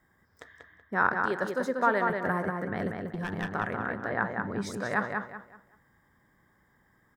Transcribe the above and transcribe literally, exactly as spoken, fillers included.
Ja kiitos tosi paljon, että lähetitte meille ihania tarinoita ja muistoja.